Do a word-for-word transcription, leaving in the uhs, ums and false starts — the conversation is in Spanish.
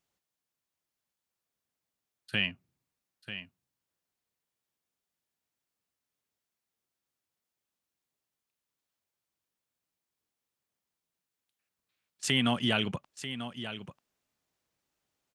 Sí, sí. Sí, no, y algo, pa- sí, no, y algo, pa-